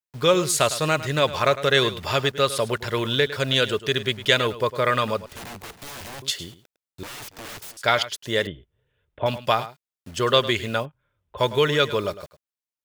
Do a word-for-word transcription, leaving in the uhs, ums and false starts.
ମୋଗଲ ଶାସନାଧୀନ ଭାରତରେ ଉଦ୍ଭାବିତ ସବୁଠାରୁ ଉଲ୍ଲେଖନୀୟ ଜ୍ୟୋତିର୍ବିଜ୍ଞାନ ଉପକରଣ ମଧ୍ୟ ହେଉଛି କାଷ୍ଟ ତିଆରି, ଫମ୍ପା, ଯୋଡ଼ବିହୀନ, ଖଗୋଳୀୟ ଗୋଲକ ।